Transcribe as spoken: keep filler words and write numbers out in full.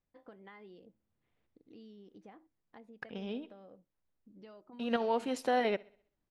con nadie. Y, y ya, así terminó Ok. todo. Yo como ¿Y no hubo que, fiesta de